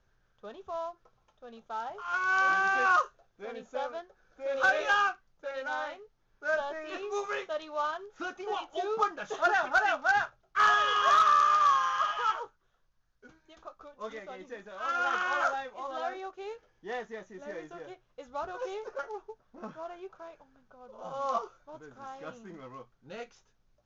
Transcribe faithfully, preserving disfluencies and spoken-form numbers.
twenty-four, twenty-five, ah! twenty-six, twenty-seven, twenty-eight, twenty-nine, thirty, thirty-one, thirty-one. Open the shut up, shut up, shut up. Ah! Okay, okay, it's all alive, all alive, all alive. Is Larry okay? Yes, yes, he's here, he's okay? here. Is Rod okay? Rod, are you crying? Oh my god, Rod. Oh, Rod's that's crying. Disgusting, bro. Next.